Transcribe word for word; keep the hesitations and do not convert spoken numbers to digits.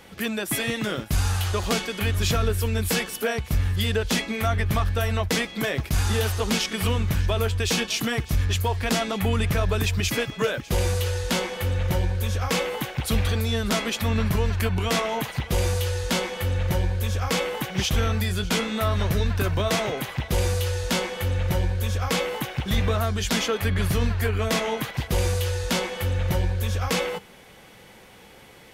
in der Szene. Doch heute dreht sich alles um den Sixpack. Jeder Chicken Nugget macht einen auf Big Mac. Ihr ist doch nicht gesund, weil euch der Shit schmeckt. Ich brauch kein Anabolika, weil ich mich fit rap. Zum Trainieren hab ich nur nen Grund gebraucht. Mich stören diese dünnen Arme und der Bauch. Lieber hab ich mich heute gesund geraucht.